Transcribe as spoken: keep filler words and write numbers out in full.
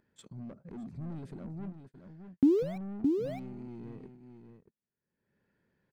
هم الاثنين اللي في الاول كانوا